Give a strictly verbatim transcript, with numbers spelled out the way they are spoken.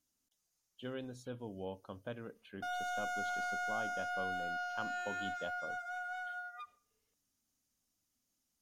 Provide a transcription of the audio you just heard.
During the Civil War, Confederate troops established a supply depot named Camp Boggy Depot.